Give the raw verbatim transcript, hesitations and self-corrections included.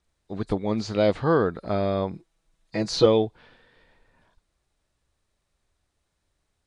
with the ones that I've heard. Um, and so